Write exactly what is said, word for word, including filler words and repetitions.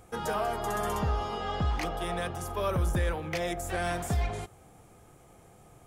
Dark room, looking at these photos, they don't make sense.